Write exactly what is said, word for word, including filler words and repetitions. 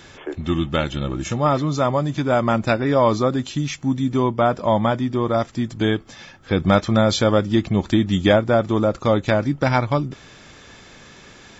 درود بر جناب عالی. شما از اون زمانی که در منطقه آزاد کیش بودید و بعد آمدید و رفتید به خدمتتون از شود یک نقطه دیگر در دولت کار کردید، به هر حال